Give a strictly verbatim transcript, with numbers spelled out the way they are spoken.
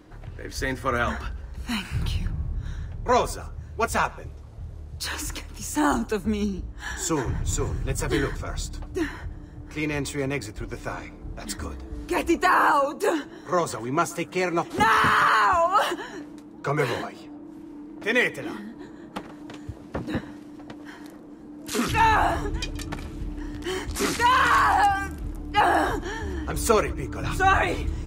They've sent for help. Thank you. Rosa, what's happened? Just get this out of me. Soon, soon. Let's have a look first. Clean entry and exit through the thigh. That's good. Get it out! Rosa, we must take care not... Now! Come vuoi. Tenetela. I'm sorry, Piccola. Sorry!